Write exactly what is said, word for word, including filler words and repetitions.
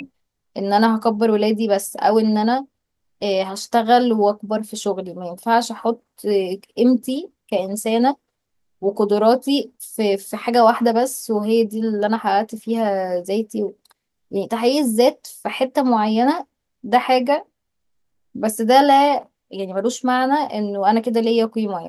ان انا هكبر ولادي بس، او ان انا آه، هشتغل واكبر في شغلي. ما ينفعش احط آه، قيمتي كإنسانة وقدراتي في في حاجة واحدة بس، وهي دي اللي انا حققت فيها ذاتي و... يعني تحقيق الذات في حتة معينة ده حاجة، بس ده لا يعني ملوش معنى انه انا كده ليا قيمة.